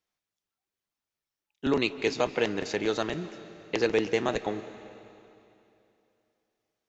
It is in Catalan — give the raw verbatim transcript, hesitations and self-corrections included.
L'únic que es va prendre seriosament és el vell tema de com